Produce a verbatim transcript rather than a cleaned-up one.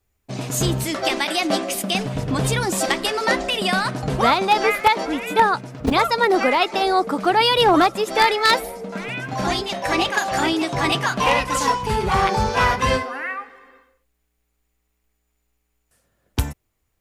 シーツーキャバリアミックス券、もちろん柴犬も待ってるよ。ワンラブスタッフ一同、皆様のご来店を心よりお待ちしております。子犬子猫、子犬子猫、ペットショップワンラブ。